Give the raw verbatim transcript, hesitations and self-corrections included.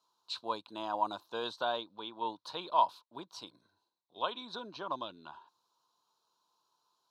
Each week now on a Thursday, we will tee off with Tim. Ladies and gentlemen,